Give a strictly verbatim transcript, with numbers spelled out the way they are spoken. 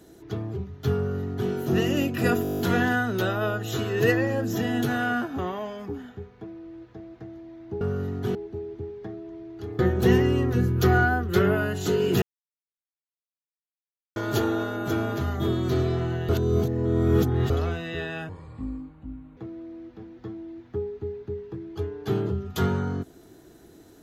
Think I found love, she lives in a home. Her name is Barbara, she oh yeah.